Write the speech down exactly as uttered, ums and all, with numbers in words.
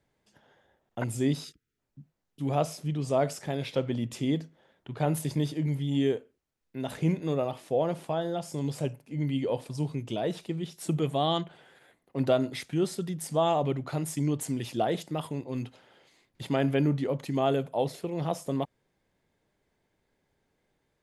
An sich, du hast, wie du sagst, keine Stabilität. Du kannst dich nicht irgendwie nach hinten oder nach vorne fallen lassen. Du musst halt irgendwie auch versuchen, Gleichgewicht zu bewahren. Und dann spürst du die zwar, aber du kannst sie nur ziemlich leicht machen. Und ich meine, wenn du die optimale Ausführung hast, dann